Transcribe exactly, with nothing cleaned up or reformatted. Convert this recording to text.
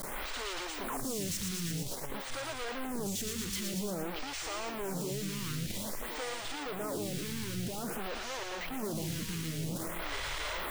Instead of letting him enjoy the tableau, he solemnly gave on, saying he would not want anyone doubtful at home if he were the happy man.